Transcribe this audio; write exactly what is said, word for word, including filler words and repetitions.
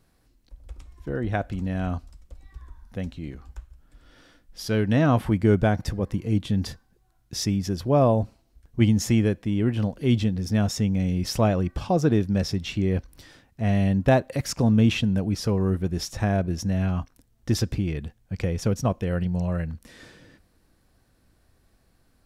Very happy now. Thank you. So now if we go back to what the agent sees as well, we can see that the original agent is now seeing a slightly positive message here, and that exclamation that we saw over this tab is now disappeared. Okay, so it's not there anymore, and